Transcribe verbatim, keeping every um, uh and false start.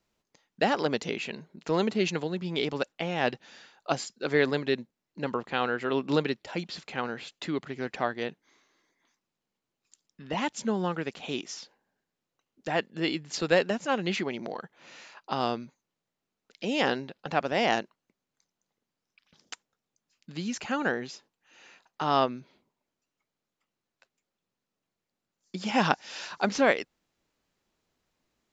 That limitation, the limitation of only being able to add a, a very limited number of counters or limited types of counters to a particular target, that's no longer the case. That so that that's not an issue anymore. Um, and on top of that, these counters, um, yeah, I'm sorry.